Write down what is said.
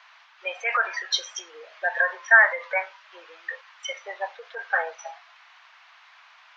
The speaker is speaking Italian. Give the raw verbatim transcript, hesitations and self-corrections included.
Nei secoli successivi la tradizione del Thanksgiving si estese a tutto il paese.